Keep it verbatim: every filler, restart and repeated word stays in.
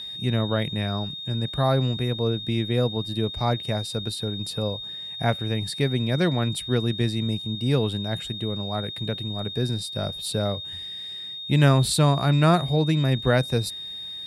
you know, right now, and they probably won't be able to be available to do a podcast episode until after Thanksgiving. The other one's really busy making deals and actually doing a lot of conducting a lot of business stuff. So, you know, so I'm not holding my breath as